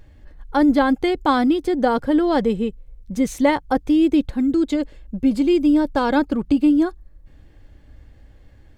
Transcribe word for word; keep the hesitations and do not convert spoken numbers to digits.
अनजांते पानी च दाखल होआ दे हे जिसलै अति दी ठंडु च बिजली दियां तारां त्रुट्टी गेइयां।